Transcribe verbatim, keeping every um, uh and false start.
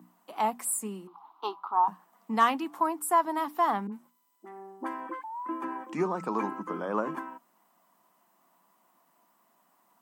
X C Acra ninety point seven F M. Do you like a little ukulele?